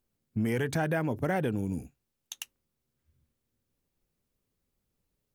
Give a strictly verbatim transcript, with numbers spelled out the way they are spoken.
Mairo ta dama fura da nono.